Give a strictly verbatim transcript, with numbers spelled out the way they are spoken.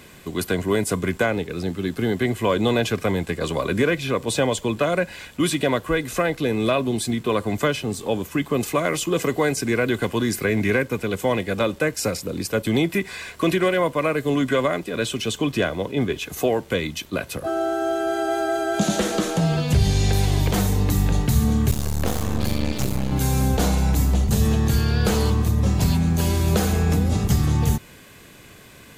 Questa influenza britannica, ad esempio, dei primi Pink Floyd non è certamente casuale. Direi che ce la possiamo ascoltare. Lui si chiama Craig Franklin, l'album si intitola Confessions of a Frequent Flyer, sulle frequenze di Radio Capodistra in diretta telefonica dal Texas, dagli Stati Uniti. Continueremo a parlare con lui più avanti, adesso ci ascoltiamo invece Four Page Letter.